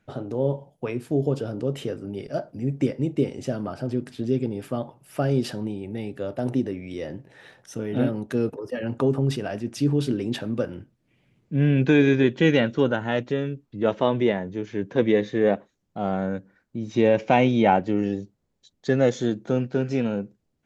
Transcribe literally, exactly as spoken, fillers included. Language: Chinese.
很多回复或者很多帖子你，呃你点你点一下，马上就直接给你翻翻译成你那个当地的语言，所以嗯让各个国家人沟通起来就几乎是零成本。嗯，对对对，这点做的还真比较方便，就是特别是嗯、呃一些翻译啊，就是真的是增增进了